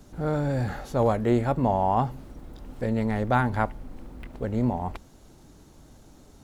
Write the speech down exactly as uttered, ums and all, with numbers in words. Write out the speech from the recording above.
สวัสดีครับหมอเป็นยังไงบ้างครับวันนี้หมอ